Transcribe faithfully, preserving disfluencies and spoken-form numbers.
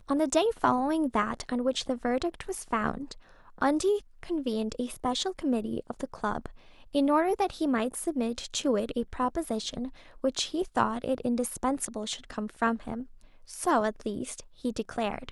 On the day following that on which the verdict was found, Undy convened a special committee of the club in order that he might submit to it a proposition which he thought it indispensable should come from him. So, at least, he declared.